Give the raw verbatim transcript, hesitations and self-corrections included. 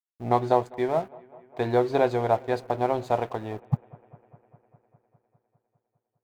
no exhaustiva, de llocs de la geografia espanyola on s'ha recollit.